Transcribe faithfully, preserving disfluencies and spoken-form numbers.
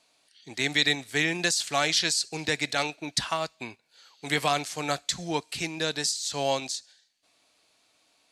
indem wir den Willen des Fleisches und der Gedanken taten. Und wir waren von Natur Kinder des Zorns.